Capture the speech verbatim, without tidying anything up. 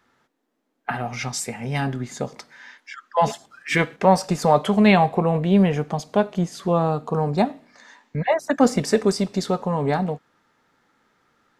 Alors j'en sais rien d'où ils sortent. Je pense, je pense qu'ils sont en tournée en Colombie, mais je pense pas qu'ils soient colombiens. Mais c'est possible, c'est possible qu'ils soient colombiens. Donc